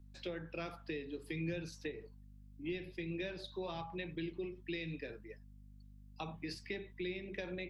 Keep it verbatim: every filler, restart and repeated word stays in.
और ट्रफ थे, जो फिंगर्स थे, ये फिंगर्स को आपने बिल्कुल प्लेन कर दिया। अब इसके प्लेन करने